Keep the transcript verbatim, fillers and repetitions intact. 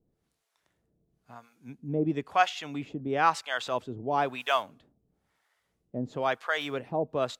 Um, maybe the question we should be asking ourselves is why we don't. And so I pray you would help us